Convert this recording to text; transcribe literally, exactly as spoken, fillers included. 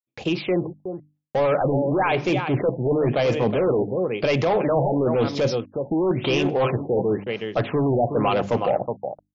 patient, or, I mean, yeah, I think yeah, because Winner by his mobility, but I don't know how many of those just pure game orchestrators are truly left for modern football.